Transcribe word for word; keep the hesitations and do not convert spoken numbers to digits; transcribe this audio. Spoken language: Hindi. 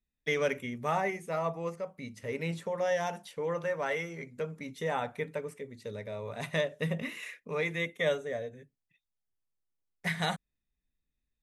लीवर की भाई साहब, वो उसका पीछा ही नहीं छोड़ा यार। छोड़ दे भाई, एकदम पीछे आखिर तक उसके पीछे लगा हुआ है। वही देख के हंसे आ रहे थे।